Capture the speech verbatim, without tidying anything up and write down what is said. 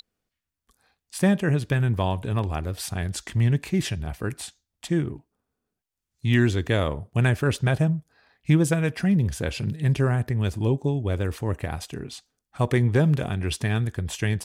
Stanter has been involved in a lot of science communication efforts, too. Years ago, when I first met him, he was at a training session interacting with local weather forecasters, helping them to understand the constraints